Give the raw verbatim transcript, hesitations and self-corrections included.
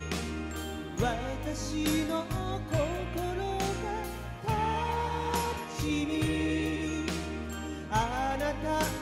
私の心が立ちにあなた